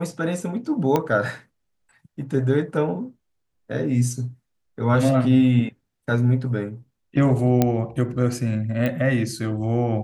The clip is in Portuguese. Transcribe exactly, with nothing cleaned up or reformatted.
experiência muito boa, cara. Entendeu? Então, é isso. Eu acho Mano, que faz muito bem. eu vou, eu, assim, é, é isso, eu vou